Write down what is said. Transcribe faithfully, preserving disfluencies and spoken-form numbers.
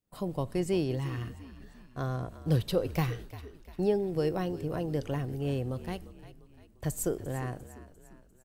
không có cái gì là uh, nổi trội cả. Nhưng với Oanh thì Oanh được làm nghề một cách thật sự là